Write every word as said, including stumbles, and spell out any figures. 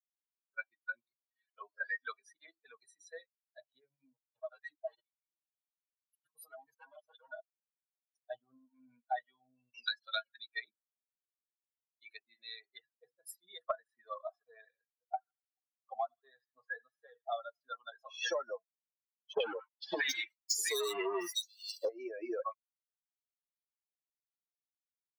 Tranqui, tranqui. Lo buscaré. Lo que sí, lo que sí sé, aquí en Madrid hay, justo también está en Barcelona, hay un, hay un restaurante Nikkei y que tiene, este sí es parecido a hacer, como antes, no sé, no sé, habrá sido alguna vez. Solo, solo. Sí, sí, sí. He ido, he ido.